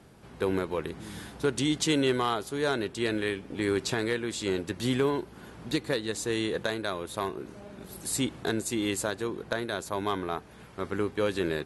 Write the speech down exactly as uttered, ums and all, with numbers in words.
don't me body. So D Chinema, Suyan, Tian Liu Change Lucian, the Bilon, Jacka, you say a dinda or sound C and C is a dinda, so mamla, a blue pigeon.